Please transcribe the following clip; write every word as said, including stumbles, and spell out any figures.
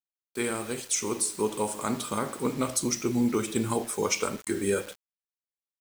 Der Rechtsschutz wird auf Antrag und nach Zustimmung durch den Hauptvorstand gewährt.